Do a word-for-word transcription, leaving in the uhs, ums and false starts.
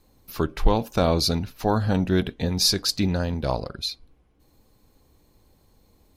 for twelve thousand four hundred sixty-nine dollars.